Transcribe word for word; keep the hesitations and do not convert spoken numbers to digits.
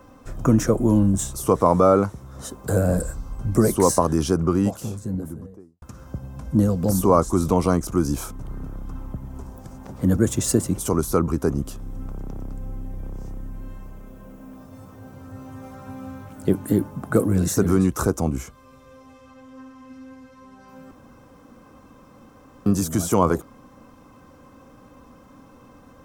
gunshot wounds, soit par balle, uh, bricks, soit par des jets de briques, soit à cause d'engins explosifs, in a British city. Sur le sol britannique. It, it got really C'est devenu très tendu. Une discussion avec